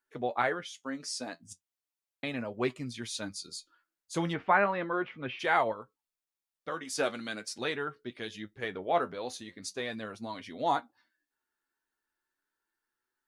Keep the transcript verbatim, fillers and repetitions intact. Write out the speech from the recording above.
Irish Spring scent and awakens your senses. So when you finally emerge from the shower thirty-seven minutes later, because you pay the water bill so you can stay in there as long as you want,